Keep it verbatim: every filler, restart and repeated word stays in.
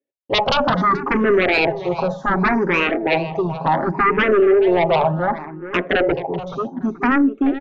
La prova di commemorarci col suo buon garbo antico e coi buoni nomi ad olio, a tre beccucci, di tanti